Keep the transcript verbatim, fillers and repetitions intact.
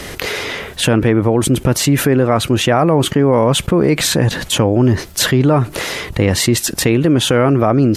Søren Pape Poulsens partifælle Rasmus Jarlov skriver også på X, at tårerne triller. Da jeg sidst talte med Søren, var min